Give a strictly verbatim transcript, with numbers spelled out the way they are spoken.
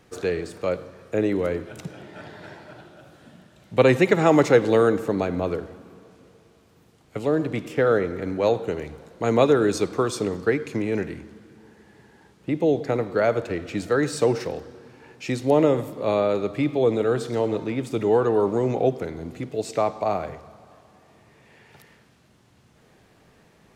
days, but anyway. But I think of how much I've learned from my mother. I've learned to be caring and welcoming. My mother is a person of great community. People kind of gravitate. She's very social. She's one of uh, the people in the nursing home that leaves the door to her room open and people stop by.